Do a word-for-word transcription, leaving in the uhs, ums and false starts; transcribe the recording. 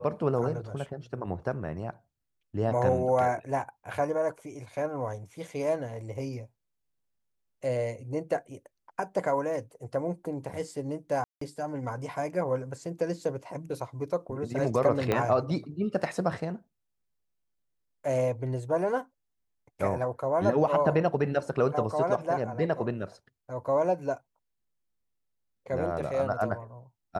برضه لو هي على بتخونك البشر. هي مش تبقى مهتمة يعني، هي ليها ما كان ك... هو لا، خلي بالك في الخيانة نوعين. في خيانة اللي هي آه ان انت حتى كأولاد انت ممكن تحس ان انت عايز تعمل مع دي حاجة، ولا بس انت لسه بتحب صاحبتك ولسه دي عايز مجرد تكمل خيانة، اه معاها. دي دي انت تحسبها خيانة. آه بالنسبة لنا ك... اه، لو اللي كولد هو حتى اه. بينك وبين نفسك، لو انت لو بصيت له كولد على حاجة لا، لو بينك ك... وبين نفسك. لو كولد لا، لا كبنت لا، خيانة انا انا طبعا اه.